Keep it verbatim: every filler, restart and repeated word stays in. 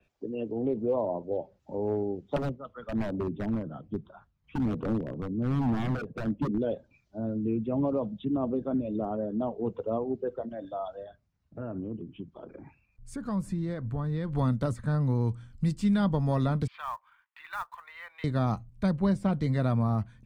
ဒီနေ့ကုန်းလေးပြောပါပေါ့ဟိုစက်စက်ဘက်ကမှလေချောင်းနဲ့တာဖြစ်တာဖြစ်နေတော့ပါပဲမင်းနားနဲ့တန်ပြစ်လက်အဲလေချောင်းကတော့ချနာဘက်ကနေလာတယ်နောက်ဩတရာဦးဘက်ကနေလာတယ်အဲ့ဒါမျိုးတွေဖြစ်ပါတယ်စစ်ကောင်စီရဲ့ဘွမ်ရဲဘွမ်တပ်စခန်းကိုမြစ်ကြီးနားဗမော်လန်းတစ်လျှောက်ဒီလခုနှစ်ရက်နေ့ကတိုက်ပွဲစတင်ခဲ့တာမှာ